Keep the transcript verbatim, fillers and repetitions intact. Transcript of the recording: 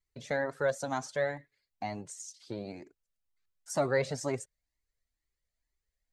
teacher for a semester, and he so graciously